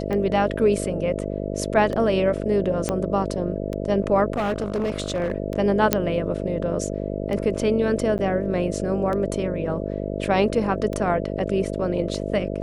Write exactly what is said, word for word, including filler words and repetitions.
and without greasing it, spread a layer of noodles on the bottom, then pour part of the mixture, then another layer of noodles, and continue until there remains no more material, trying to have the tart at least one inch thick.